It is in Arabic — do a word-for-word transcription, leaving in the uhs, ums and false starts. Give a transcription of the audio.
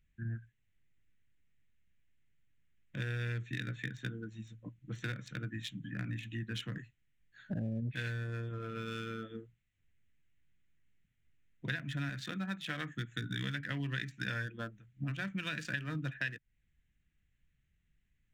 آه، آه، في لا في أسئلة لذيذة برضه. بس لا، الأسئلة دي ش- يعني جديدة شوية. ماشي. آه، ولا مش أنا السؤال ده محدش يعرفه. في- يقول لك أول رئيس لأيرلندا، أنا مش عارف مين رئيس أيرلندا الحالي.